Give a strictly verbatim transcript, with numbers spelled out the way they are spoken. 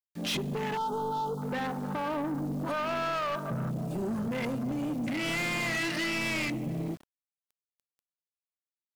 Ship it all the way back home. Oh, you make me